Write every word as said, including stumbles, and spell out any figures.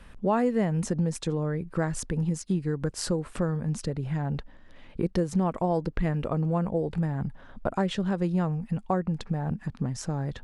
"Why then," said Mister Lorry, grasping his eager but so firm and steady hand, "it does not all depend on one old man, but I shall have a young and ardent man at my side."